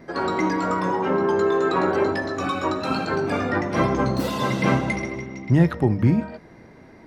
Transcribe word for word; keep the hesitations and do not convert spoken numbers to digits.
Μια εκπομπή